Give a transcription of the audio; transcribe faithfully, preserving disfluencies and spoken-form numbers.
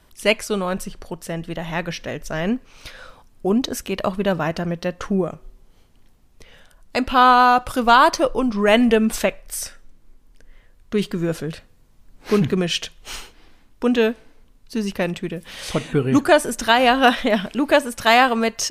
sechsundneunzig Prozent wiederhergestellt sein. Und es geht auch wieder weiter mit der Tour. Ein paar private und random Facts. Durchgewürfelt. Bunt gemischt. Bunte Süßigkeiten-Tüte. Potpourri. Lukas ist drei Jahre, ja, Lukas ist drei Jahre mit